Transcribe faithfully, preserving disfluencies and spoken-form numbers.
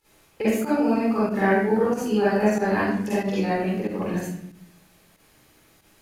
Es común encontrar burros y vacas vagando tranquilamente por las